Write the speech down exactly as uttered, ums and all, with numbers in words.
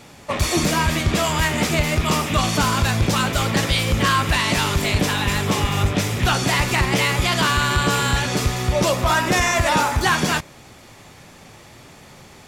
Un camino elegimos, no sabemos cuándo termina, pero sí sabemos dónde quiere llegar, compañera. La